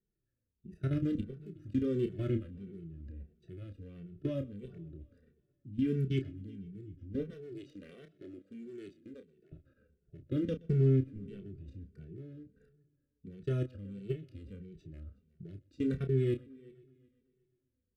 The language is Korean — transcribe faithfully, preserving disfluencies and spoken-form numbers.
이 사람은 이렇게 부지런히 영화를 만들고 있는데 제가 좋아하는 또 한 명의 감독 이윤기 감독님은 무엇 하고 계시나 너무 궁금해지는 겁니다. 어떤 작품을 준비하고 계실까요? 여자 정예의 계절을 지나 멋진 하루의